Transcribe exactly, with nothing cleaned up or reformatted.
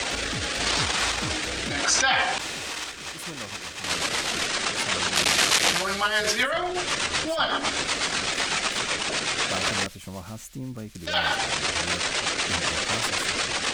Next step. Going minus zero, one. بعد وقتی شما هستیم با یک دیگه